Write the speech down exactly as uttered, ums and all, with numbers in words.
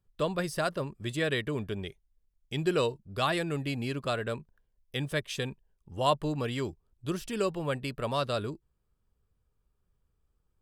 తొంభై శాతం విజయ రేటు ఉంటుంది, ఇందులో గాయం నుండి నీరు కారడం, ఇన్ఫెక్షన్, వాపు మరియు దృష్టిలోపం వంటి ప్రమాదాలు